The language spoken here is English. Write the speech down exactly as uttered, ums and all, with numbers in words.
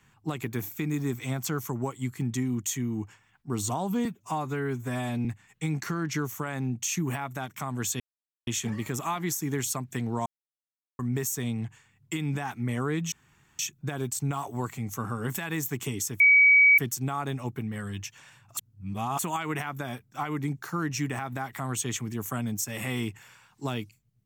like a definitive answer for what you can do to resolve it other than encourage your friend to have that conversation, because obviously there's something wrong or missing in that marriage, that it's not working for her. If that is the case, if, if it's not an open marriage. So I would have that, I would encourage you to have that conversation with your friend and say, hey, like,